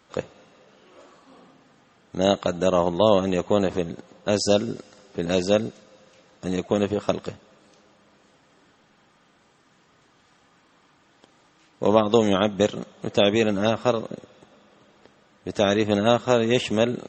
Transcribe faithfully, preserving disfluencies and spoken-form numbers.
ما قدره الله أن يكون في الأزل في الأزل أن يكون في خلقه. وبعضهم يعبر بتعبير آخر بتعريف آخر يشمل